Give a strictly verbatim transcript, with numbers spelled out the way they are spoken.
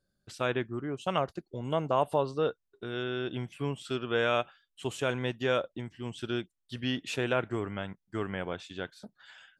vesaire görüyorsan artık ondan daha fazla e, influencer veya sosyal medya influencer'ı gibi şeyler görmen görmeye başlayacaksın.